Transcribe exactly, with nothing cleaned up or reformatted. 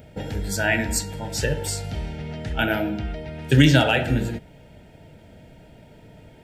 The design its concepts, and um, the reason I like them is